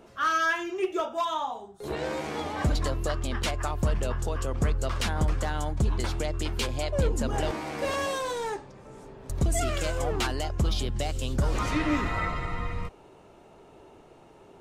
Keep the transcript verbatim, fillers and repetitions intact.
I need your balls. Push the fucking pack off of the porch or break a pound down. Get the scrap if it happen to blow. God. Pussy cat on my lap, push it back and go. See me.